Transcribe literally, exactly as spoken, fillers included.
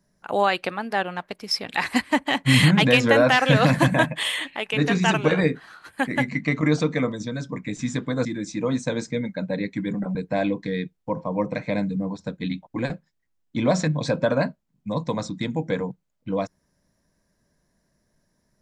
O hay que mandar una petición. Hay Ujú, que es verdad. intentarlo. Hay que De hecho, sí se intentarlo. puede. Qué, qué- qué curioso que lo menciones porque sí se puede decir, decir, oye, ¿sabes qué? Me encantaría que hubiera una de tal o que por favor trajeran de nuevo esta película. Y lo hacen, o sea, tarda, ¿no? Toma su tiempo, pero lo hacen.